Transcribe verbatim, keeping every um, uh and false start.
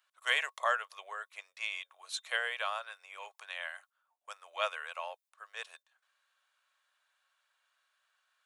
The greater part of the work, indeed, was carried on in the open air, when the weather at all permitted.